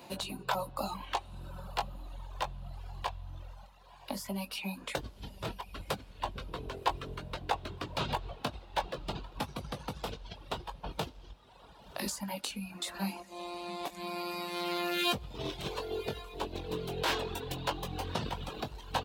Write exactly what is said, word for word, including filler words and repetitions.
let you go, go. It's an exchange. It's an exchange, right?